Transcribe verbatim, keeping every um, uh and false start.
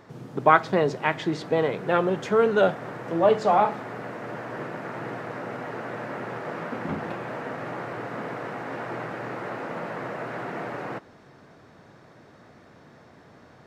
The box fan is actually spinning. Now I'm going to turn the, the lights off.